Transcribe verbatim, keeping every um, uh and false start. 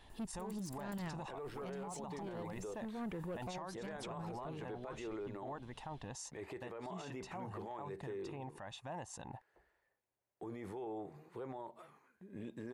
He so he went to the hut and told the hunter what he said, and charged him from his and worship he bore to the countess that he should tell him how he could obtain fresh venison. Au niveau vraiment